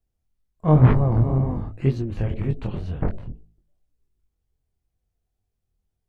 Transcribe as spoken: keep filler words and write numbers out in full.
Ah, ah, ah, izem terkeb-it teɣzalt.